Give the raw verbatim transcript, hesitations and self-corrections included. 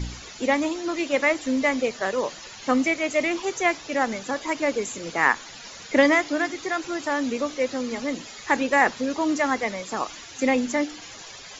이란의 핵무기 개발 중단 대가로 경제 제재를 해제하기로 하면서 타결됐습니다. 그러나 도널드 트럼프 전 미국 대통령은 합의가 불공정하다면서 지난 이천